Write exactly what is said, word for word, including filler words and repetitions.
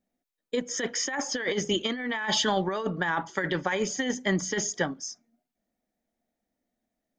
Its successor is the International Roadmap for Devices and Systems.